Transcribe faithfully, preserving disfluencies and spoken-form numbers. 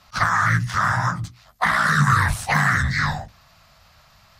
Kind God, I will find you.